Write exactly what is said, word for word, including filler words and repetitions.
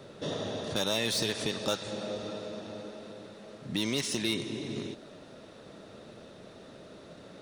فلا يسرف في القتل بمثل